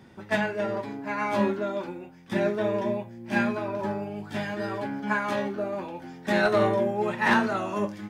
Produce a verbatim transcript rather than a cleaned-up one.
Hello, hello, hello, hello, hello, hello, hello, hello.